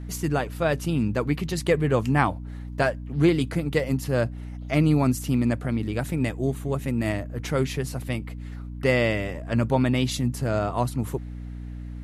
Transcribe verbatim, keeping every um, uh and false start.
listed like thirteen that we could just get rid of now, that really couldn't get into anyone's team in the Premier League. I think they're awful. I think they're atrocious. I think they're an abomination to Arsenal football.